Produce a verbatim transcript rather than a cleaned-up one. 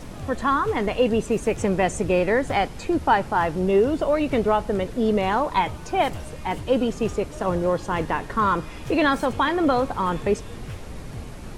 For Tom and the A B C six investigators at two five five news, or you can drop them an email at tips at A B C six on your side dot com. You can also find them both on Facebook.